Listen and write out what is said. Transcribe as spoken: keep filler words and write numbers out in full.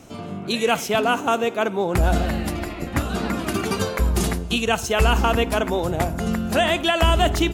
y gracias a Laja de Carmona, y gracias a Laja de Carmona, regla la de Chip.